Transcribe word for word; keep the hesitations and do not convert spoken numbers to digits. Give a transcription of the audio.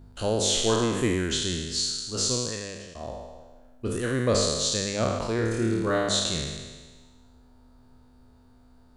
Tall, swarthy figures these, lissome and tall, with every muscle standing out clear through the brown skin.